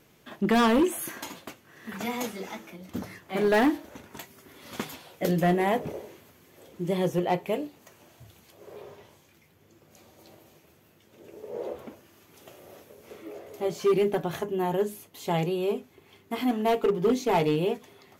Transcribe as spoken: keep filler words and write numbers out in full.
جايز جهز الاكل. هلا البنات جهزوا الاكل. هاي شيرين طبختنا رز بشعريه. نحن بناكل بدون شعريه